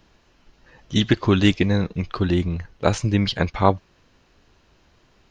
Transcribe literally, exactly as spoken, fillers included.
Liebe Kolleginnen und Kollegen, lassen Sie mich ein paar